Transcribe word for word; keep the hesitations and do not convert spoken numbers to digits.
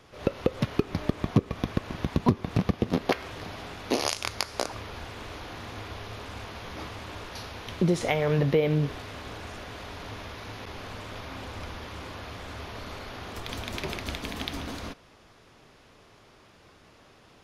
Disarm the bin.